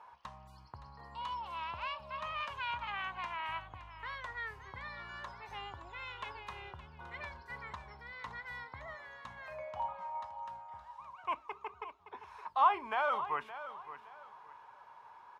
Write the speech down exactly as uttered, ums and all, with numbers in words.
I know, but...